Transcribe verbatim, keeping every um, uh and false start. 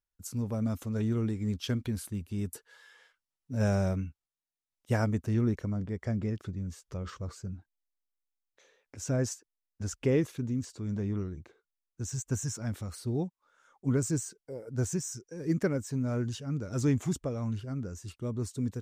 jetzt nur weil man von der Euroleague in die Champions League geht. Ähm, ja, mit der Euroleague kann man kein Geld verdienen, das ist total Schwachsinn. Das heißt, das Geld verdienst du in der Euroleague. Das ist, das ist einfach so. Und das ist, das ist international nicht anders. Also im Fußball auch nicht anders. Ich glaube, dass du mit der